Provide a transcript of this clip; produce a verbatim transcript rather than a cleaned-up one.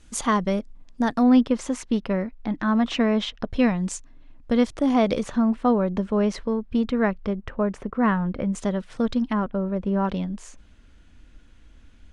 This habit not only gives the speaker an amateurish appearance, but if the head is hung forward, the voice will be directed towards the ground instead of floating out over the audience.